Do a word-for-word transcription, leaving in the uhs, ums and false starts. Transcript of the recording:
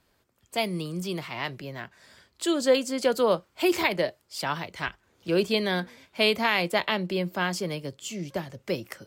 在宁静的海岸边啊，住着一只叫做黑泰的小海獭。有一天呢，黑泰在岸边发现了一个巨大的贝壳，